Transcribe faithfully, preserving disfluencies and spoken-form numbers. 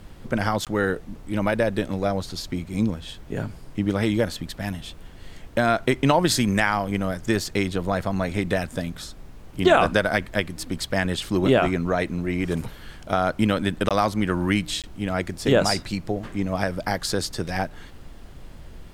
in a house where, you know, my dad didn't allow us to speak English. Yeah. He'd be like, hey, you got to speak Spanish. Uh, it, and obviously now, you know, at this age of life, I'm like, hey, Dad, thanks. You know, yeah. that, that I, I could speak Spanish fluently yeah. and write and read. And, uh, you know, it, it allows me to reach, you know, I could say yes. my people. You know, I have access to that.